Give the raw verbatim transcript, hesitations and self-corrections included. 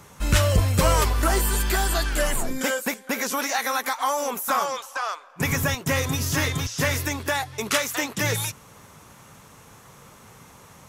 Niggas really acting like I owe them some. Niggas ain't gave me shit. Gays think that and gays think this.